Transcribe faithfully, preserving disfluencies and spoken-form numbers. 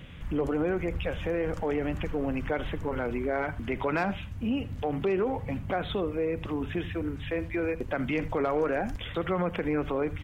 Lo primero que hay que hacer es obviamente comunicarse con la brigada de CONAS, y bombero en caso de producirse un incendio de, también colabora. Nosotros hemos tenido todo